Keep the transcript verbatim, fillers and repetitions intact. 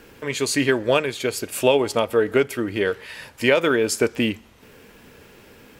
I mean, you'll see here, one is just that flow is not very good through here. The other is that the